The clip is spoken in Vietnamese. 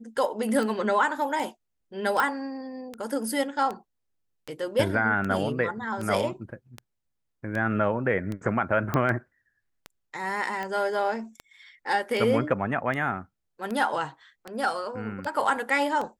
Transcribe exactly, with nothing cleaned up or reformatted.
Cậu bình thường có nấu ăn không đây? Nấu ăn có thường xuyên không? Để tớ biết Thực ra nấu thì để món nào dễ. nấu thực ra nấu để sống bản thân thôi. À à rồi rồi. À, Tớ thế muốn cả món nhậu ấy nhá. món nhậu à? Món nhậu Ừ. các cậu ăn được cay không?